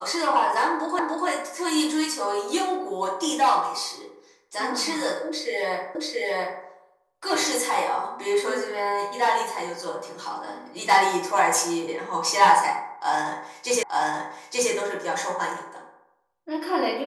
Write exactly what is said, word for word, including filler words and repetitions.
吃的话，咱们不会不会特意追求英国地道美食，咱吃的都是都是各式菜肴。比如说这边意大利菜就做的挺好的，意大利、土耳其，然后希腊菜，呃，这些呃这些都是比较受欢迎的。那看来